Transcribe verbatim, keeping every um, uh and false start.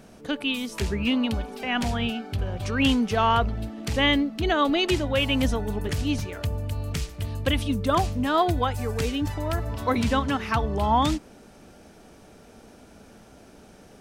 cookies, the reunion with family, the dream job, then, you know, maybe the waiting is a little bit easier. But if you don't know what you're waiting for, or you don't know how long